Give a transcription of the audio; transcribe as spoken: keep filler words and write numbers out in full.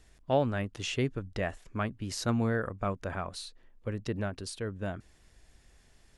All night the shape of death might be somewhere about the house, but it did not disturb them.